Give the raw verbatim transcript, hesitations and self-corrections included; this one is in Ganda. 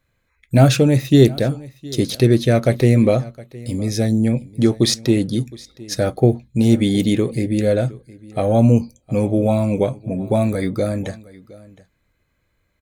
National Theatre kye kitebe kya katemba, emizannyo gy'oku siteegi ssaako n'ebiyiriro ebirala awamu n'obuwangwa mu ggwanga Uganda.